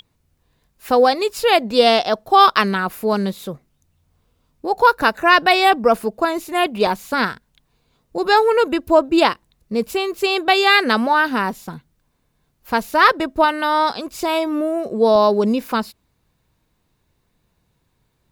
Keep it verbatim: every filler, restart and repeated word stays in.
Fa w'ani kyerɛ deɛ ɛkɔ anafoɔ no so. Wokɔ kakra bɛyɛ borɔfo kwansin aduasa a, wobɛhunu bepɔ bi a ne tenten bɛyɛ anammɔn ahasa. Fa saa bepɔ no nkyɛn mu wɔ wo nifa so.